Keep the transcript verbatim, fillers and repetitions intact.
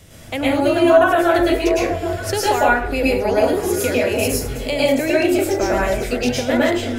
And we'll be able to find in the future. So far, we have a really cool staircase and three different shrines for each dimension.